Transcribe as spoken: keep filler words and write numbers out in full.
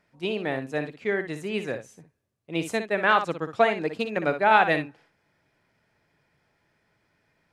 demons and to cure diseases. And he sent them out to proclaim the kingdom of God. And